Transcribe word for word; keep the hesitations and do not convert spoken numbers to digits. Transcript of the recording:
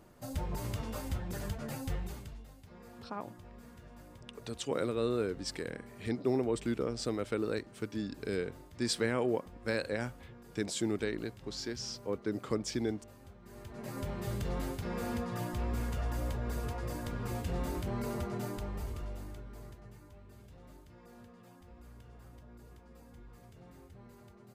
Prag. Der tror jeg allerede, at vi skal hente nogle af vores lyttere, som er faldet af, fordi øh, det er svære ord. Hvad er den synodale proces og den kontinent?